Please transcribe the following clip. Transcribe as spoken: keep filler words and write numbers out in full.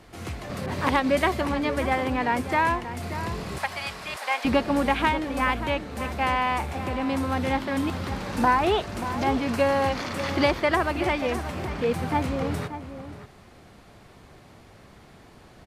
Alhamdulillah semuanya berjalan dengan lancar. Fasiliti dan juga kemudahan yang ada dekat Akademi Memandu Nasrul ni baik dan juga selesa lah bagi saya. Okay, itu saja.